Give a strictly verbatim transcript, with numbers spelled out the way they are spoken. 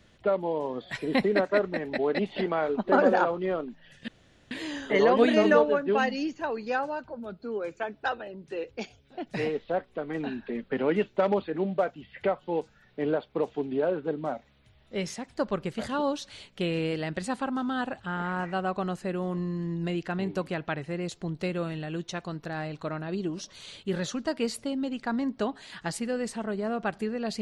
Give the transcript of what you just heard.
Estamos, Cristina, Carmen, buenísima el tema Hola. de la unión. El hombre lobo en un... París aullaba como tú, exactamente. Exactamente, pero hoy estamos en un batiscafo en las profundidades del mar. Exacto, porque fijaos que la empresa Farmamar ha dado a conocer un medicamento que al parecer es puntero en la lucha contra el coronavirus y resulta que este medicamento ha sido desarrollado a partir de las